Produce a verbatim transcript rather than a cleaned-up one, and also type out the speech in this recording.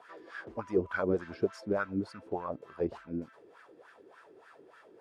und die auch teilweise geschützt werden müssen vor rechten